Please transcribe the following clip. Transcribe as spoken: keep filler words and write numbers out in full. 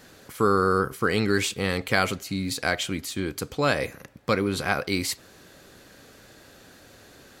for for English and casualties actually to, to play. But it was at a